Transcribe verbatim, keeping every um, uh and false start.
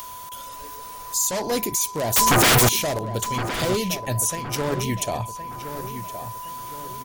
Salt Lake Express provides a shuttle between Page and Saint George, Utah.